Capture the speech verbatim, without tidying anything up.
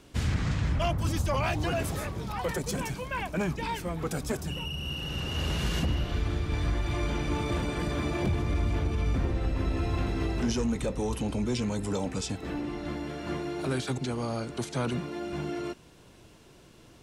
En position. Batachete. Anen. Batachete. Plusieurs de mes capos hautes ont tombé, j'aimerais que vous la remplaciez. Alaïsa Diaba Doftadum.